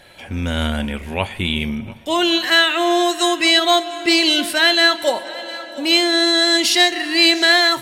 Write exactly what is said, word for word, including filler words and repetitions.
الرحمن الرحيم قل أعوذ برب الفلق من شر ما